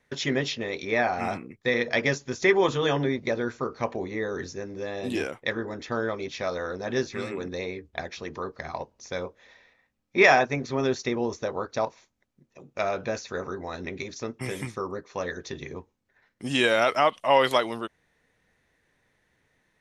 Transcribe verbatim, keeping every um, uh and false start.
that you mention it, yeah. Mm. They, I guess the stable was really only together for a couple years, and then Yeah. everyone turned on each other, and that is really when Mm. they actually broke out. So, yeah, I think it's one of those stables that worked out uh, best for everyone and gave something for Ric Flair to do. Yeah, I, I always like when